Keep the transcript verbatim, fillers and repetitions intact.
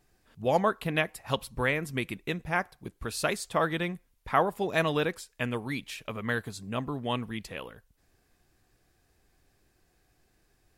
Walmart Connect helps brands make an impact with precise targeting, powerful analytics, and the reach of America's number one retailer.